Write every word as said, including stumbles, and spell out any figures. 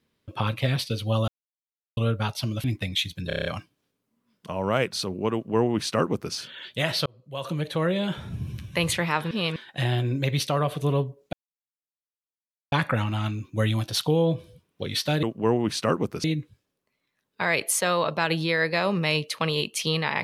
podcast, as well as a little bit about some of the things she's been doing. All right. So what, where will we start with this? Yeah. So welcome, Victoria. Thanks for having me. And maybe start off with a little background on where you went to school, what you studied. Where will we start with this? All right. So about a year ago, May twenty eighteen, I